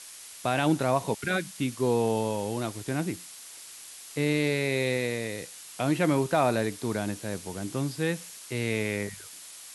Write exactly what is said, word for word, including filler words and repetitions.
para un trabajo práctico o una cuestión así. Eh, a mí ya me gustaba la lectura en esa época, entonces, eh,